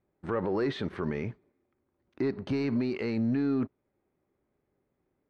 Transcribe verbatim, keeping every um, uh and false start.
revelation for me. It gave me a new